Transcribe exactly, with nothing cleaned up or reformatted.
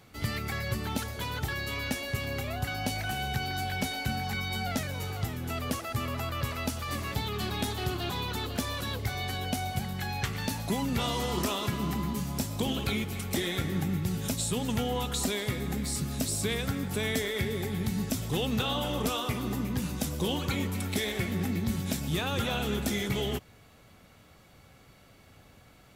Kun nauran, kun itken, sun vuokses sen teen. Kun nauran, kun itken, jää jälki mun.